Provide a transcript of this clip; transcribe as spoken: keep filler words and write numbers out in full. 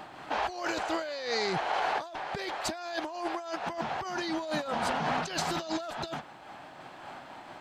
Four to three. A big-time home run for Bernie Williams. Just to the left of